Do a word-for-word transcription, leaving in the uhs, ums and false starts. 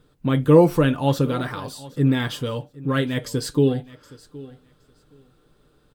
My girlfriend also got a house in Nashville, right next to school.